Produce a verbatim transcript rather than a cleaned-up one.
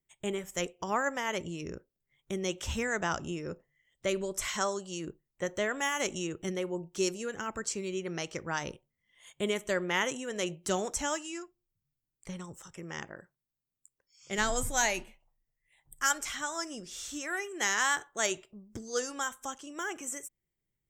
And if they are mad at you and they care about you, they will tell you that they're mad at you and they will give you an opportunity to make it right. And if they're mad at you and they don't tell you, they don't fucking matter. And I was like, I'm telling you, hearing that like blew my fucking mind, because it's